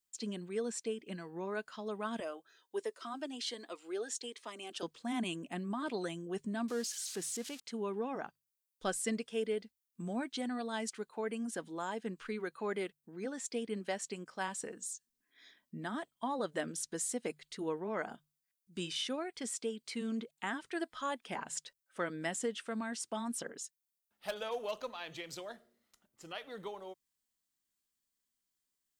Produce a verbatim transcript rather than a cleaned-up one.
investing in real estate in Aurora, Colorado, with a combination of real estate financial planning and modeling with numbers specific to Aurora, plus syndicated, more generalized recordings of live and pre-recorded real estate investing classes. Not all of them specific to Aurora. Be sure to stay tuned after the podcast for a message from our sponsors. Hello, welcome. I'm James Orr. Tonight we're going over